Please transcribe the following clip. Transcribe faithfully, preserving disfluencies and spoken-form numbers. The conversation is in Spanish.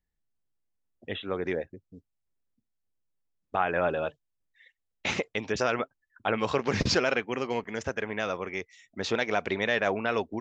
Eso es lo que te iba a decir. Vale, vale, vale. Entonces, a lo, a lo mejor por eso la recuerdo como que no está terminada, porque me suena que la primera era una locura.